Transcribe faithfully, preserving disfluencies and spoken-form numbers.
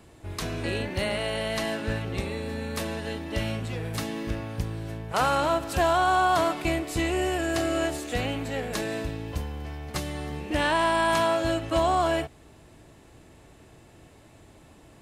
He never knew the danger of talking to a stranger. Now the boy